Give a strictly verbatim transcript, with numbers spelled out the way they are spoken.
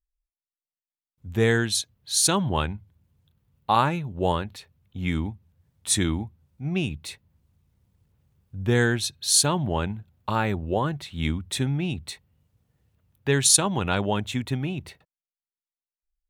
There's someone I want you to meet. There's someone I want you to meet. There's someone I want you to meet.